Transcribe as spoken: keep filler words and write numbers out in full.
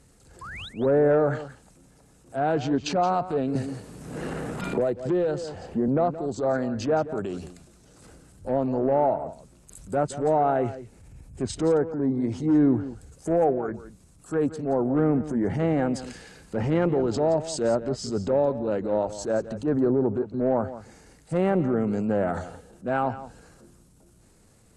where as you're chopping like this, your knuckles are in jeopardy on the log. That's why historically you hew forward, creates more room for your hands. The handle is offset. This is a dog leg offset to give you a little bit more hand room in there. Now,